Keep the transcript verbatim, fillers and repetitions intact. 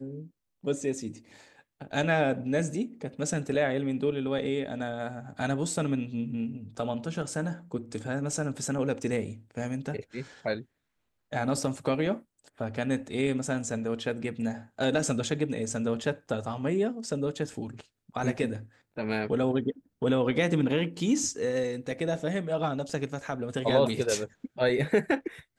بص يا سيدي، انا الناس دي كانت مثلا تلاقي عيل من دول اللي هو ايه، انا انا بص انا من تمنتاشر سنه كنت فا- مثلا في سنه اولى ابتدائي، فاهم انت؟ ايه حلو. يعني اصلا في قريه، فكانت ايه مثلا سندوتشات جبنه، آه لا سندوتشات جبنه ايه، سندوتشات طعميه وسندوتشات فول وعلى مم. كده. تمام. ولو رجع ولو رجعت من غير الكيس، آه انت كده فاهم، اقرا على نفسك الفاتحه قبل ما ترجع خلاص البيت. كده بس. اي.